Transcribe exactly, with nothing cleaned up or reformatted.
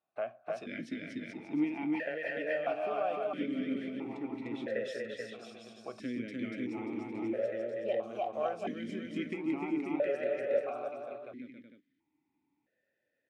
Okay. That's it. That's it. That's it. That's it. I mean, I mean, I feel like interpretation. What do you do? Yes. Yes. Or is it? Do you think? Do you think?